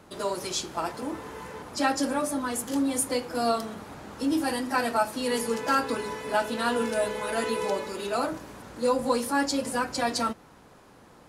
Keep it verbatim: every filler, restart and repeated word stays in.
douăzeci și patru. Ceea ce vreau să mai spun este că, indiferent care va fi rezultatul la finalul numărării voturilor, eu voi face exact ceea ce am